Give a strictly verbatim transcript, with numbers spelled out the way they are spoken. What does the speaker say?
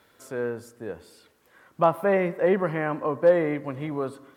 says this, "By faith, Abraham obeyed when he was